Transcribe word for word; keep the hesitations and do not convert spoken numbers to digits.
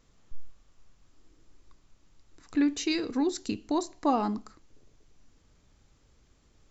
включи русский пост панк